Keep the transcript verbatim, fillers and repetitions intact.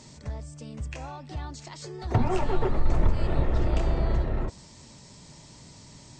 Bloodstains, ball gowns, trash in the hotel.